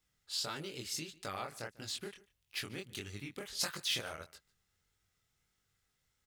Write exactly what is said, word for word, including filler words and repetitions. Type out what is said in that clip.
سانہ A C یچ تار ژٹنس پیٹھ چھ مےٚ گلہری پیٹھ سخت شرارت۔